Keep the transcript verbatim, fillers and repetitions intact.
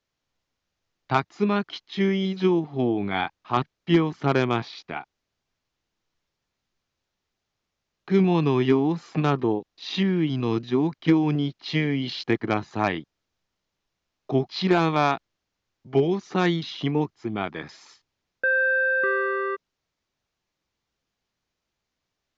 竜巻注意情報が発表されました。雲の様子など周囲の状況に注意してください。こちらは防災下妻です。